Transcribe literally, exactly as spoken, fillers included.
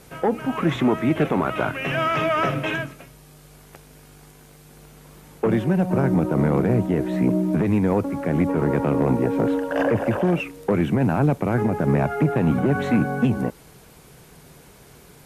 όπου χρησιμοποιείτε ντομάτα. Ορισμένα πράγματα με ωραία γεύση δεν είναι ό,τι καλύτερο για τα δόντια σας. Ευτυχώς, ορισμένα άλλα πράγματα με απίθανη γεύση είναι.